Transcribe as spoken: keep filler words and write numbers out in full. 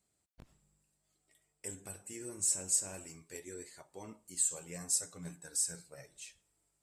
El partido ensalza al Imperio de Japón y su alianza con el Tercer Reich.